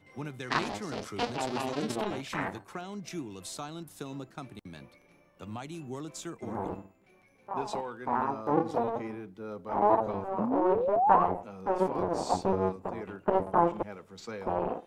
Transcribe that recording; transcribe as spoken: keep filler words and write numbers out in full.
One of their major improvements was the installation of the crown jewel of silent film accompaniment, the mighty Wurlitzer organ. This organ uh, is located uh, by Mark Hoffman. Uh, this Fox uh, Theater Corporation had it for sale.